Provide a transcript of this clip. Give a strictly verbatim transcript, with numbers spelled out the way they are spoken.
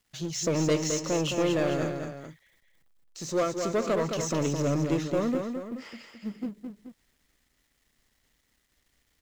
puis son ex-conjoint, là, tu vois, tu vois comment ils sont les hommes, des fois, là?